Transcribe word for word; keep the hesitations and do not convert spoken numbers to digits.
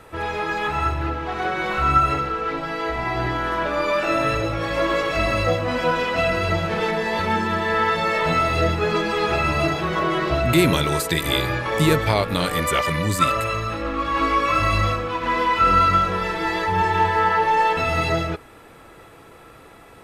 GEMALOS punkt de, Ihr Partner in Sachen Musik.